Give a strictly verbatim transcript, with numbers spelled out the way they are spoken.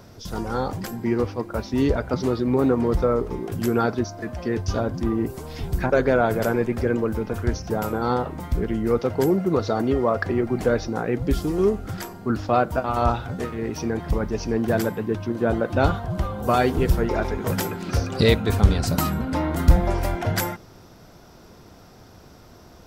sana biiroo fokkasii akkasumas immoo namoota United States keessaati karaa garaa garaa na deeggaran waldoota kiristaanaa hiriyoota koo hunduma isaanii waaqayyo guddaa isin haa eebbisu ulfaadhaa isinan kabaja isinan jaalladha jechuun jaalladha baay'ee fayyaa ta'e waldoota eebbifamee asaaf.